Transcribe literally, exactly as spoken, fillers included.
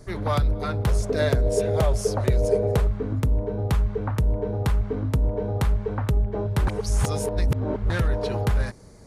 Everyone understands house music. Spiritual thing.